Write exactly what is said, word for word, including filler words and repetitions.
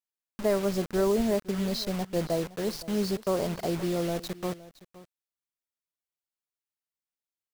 there was a growing recognition of the diverse musical and ideological